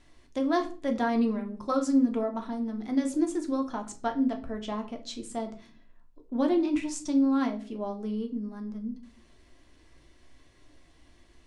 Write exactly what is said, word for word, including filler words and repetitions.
They left the dining room, closing the door behind them, and as Missus Wilcox buttoned up her jacket, she said, "What an interesting life you all lead in London."